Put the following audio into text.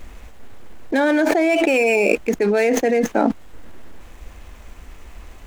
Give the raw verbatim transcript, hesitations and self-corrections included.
No, no sabía que, que se podía hacer eso.